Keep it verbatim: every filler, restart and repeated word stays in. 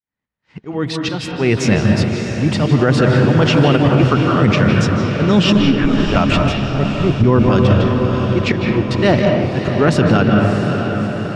It works just the way it sounds. You tell Progressive how much you want to pay for car insurance, and they'll show you coverage options that fit your budget. Get your quote today at progressive dot com.